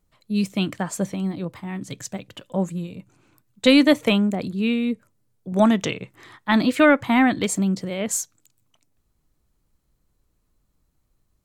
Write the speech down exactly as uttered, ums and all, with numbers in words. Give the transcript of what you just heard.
you think that's the thing that your parents expect of you. Do the thing that you want to do. And if you're a parent listening to this,